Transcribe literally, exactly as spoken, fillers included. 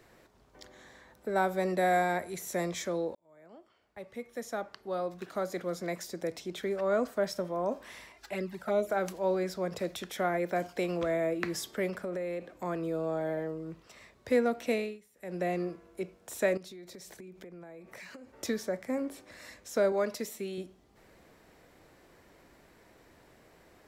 lavender essential oil. I picked this up, well, because it was next to the tea tree oil, first of all, and because I've always wanted to try that thing where you sprinkle it on your pillowcase and then it sends you to sleep in like two seconds. So I want to see